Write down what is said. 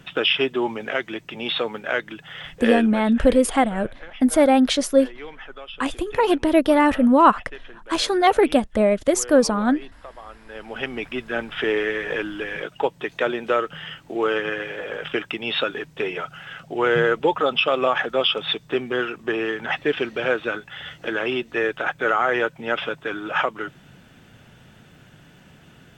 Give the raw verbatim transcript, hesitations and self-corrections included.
The young man put his head out and said anxiously, "I think I had better get out and walk. I shall never get there if this goes on." مهم جدا في الكوبتيك كالندر وفي الكنيسة القبطية. وبكرة إن شاء الله أحد عشر سبتمبر بنحتفل بهذا العيد تحت رعاية نيافة الحبر